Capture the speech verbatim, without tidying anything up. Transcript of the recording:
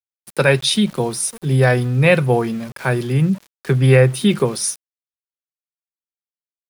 streĉigos liajn nervojn kaj lin kvietigos.